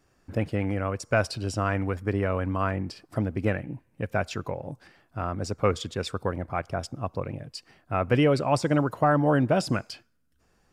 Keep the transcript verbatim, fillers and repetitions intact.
Thinking, you know, it's best to design with video in mind from the beginning, if that's your goal, um, as opposed to just recording a podcast and uploading it. Uh, video is also going to require more investment.